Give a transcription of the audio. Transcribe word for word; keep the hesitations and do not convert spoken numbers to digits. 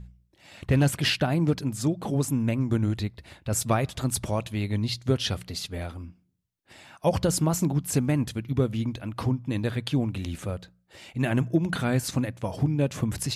Denn das Gestein wird in so großen Mengen benötigt, dass weite Transportwege nicht wirtschaftlich wären. Auch das Massengut Zement wird überwiegend an Kunden in der Region geliefert, in einem Umkreis von etwa hundertfünfzig